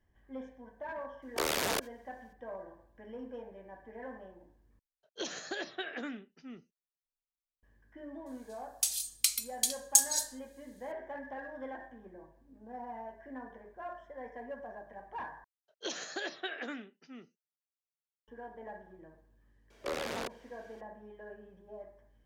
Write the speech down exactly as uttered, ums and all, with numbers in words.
Le spurtarono sulla piazza del Capitolo per lei vendre naturalmente. Che mourut, gli aveva panato le più belle cantalù della filo, ma che un altro cop se la savia pas attrappare. Sulla della villa. Sulla della villa, idiot.